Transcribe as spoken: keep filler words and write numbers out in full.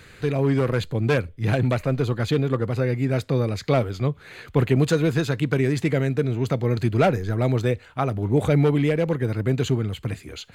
Te la he oído responder ya en bastantes ocasiones, lo que pasa que aquí das todas las claves, ¿no? Porque muchas veces aquí periodísticamente nos gusta poner titulares y hablamos de ah, la burbuja inmobiliaria porque de repente suben los precios.